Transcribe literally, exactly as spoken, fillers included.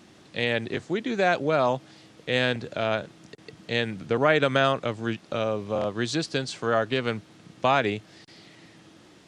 And if we do that well, and uh, and the right amount of re of uh, resistance for our given body,